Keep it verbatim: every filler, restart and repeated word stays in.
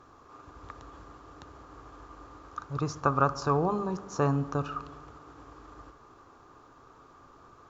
реставрационный центр